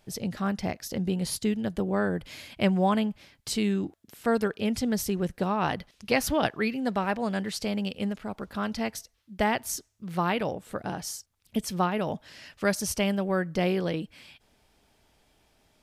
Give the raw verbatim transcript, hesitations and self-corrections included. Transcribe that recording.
in context and being a student of the Word and wanting to further intimacy with God, guess what? Reading the Bible and understanding it in the proper context, that's vital for us. It's vital for us to stay in the Word daily.